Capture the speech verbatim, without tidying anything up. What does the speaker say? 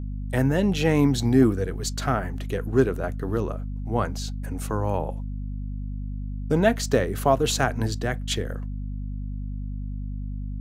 And then James knew that it was time to get rid of that gorilla once and for all. The next day, Father sat in his deck chair.